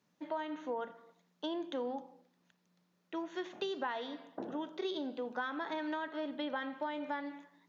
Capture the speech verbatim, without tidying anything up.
ten point four into two hundred fifty by root three into gamma m naught will be one point one.